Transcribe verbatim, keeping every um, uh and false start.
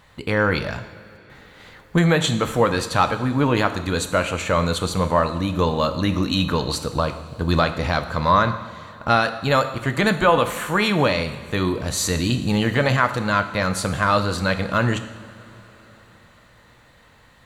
area. We've mentioned before this topic, we really have to do a special show on this with some of our legal uh, legal eagles that like that we like to have come on. Uh, you know, if you're going to build a freeway through a city, you know, you're going to have to knock down some houses, and I can understand